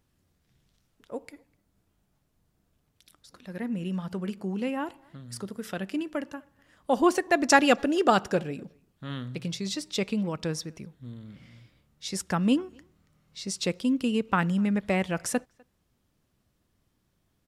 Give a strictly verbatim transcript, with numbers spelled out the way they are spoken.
Okay okay. उसको लग रहा है मेरी माँ तो बड़ी कूल है यार, इसको तो कोई फर्क ही नहीं पड़ता, और हो सकता है बेचारी अपनी बात कर रही हो, लेकिन she is just checking waters with you. She is coming, she is checking कि ये पानी में मैं पैर रख सकती